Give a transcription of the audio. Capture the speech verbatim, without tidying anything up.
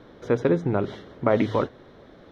successor is null by default.